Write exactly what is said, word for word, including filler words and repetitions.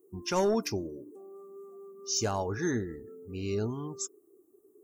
周主，晓日明